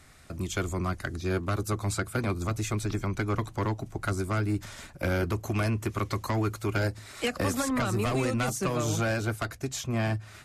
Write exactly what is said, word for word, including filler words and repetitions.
Dni Czerwonaka, gdzie bardzo konsekwentnie od dwa tysiące dziewiątego rok po roku pokazywali e, dokumenty, protokoły, które e, wskazywały na to, że, że faktycznie